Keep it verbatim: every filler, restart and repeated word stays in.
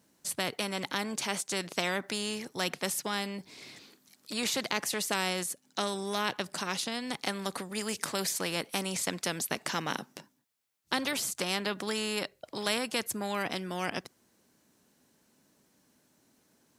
that in an untested therapy like this one, you should exercise a lot of caution and look really closely at any symptoms that come up. Understandably, Leia gets more and more upset